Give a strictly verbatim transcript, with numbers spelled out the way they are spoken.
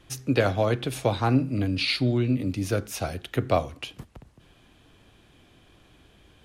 der heute vorhandenen Schulen in dieser Zeit gebaut.